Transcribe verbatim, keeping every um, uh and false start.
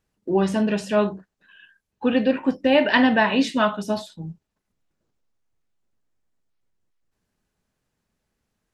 وساندرا سراج. كل دول كتاب انا بعيش مع قصصهم.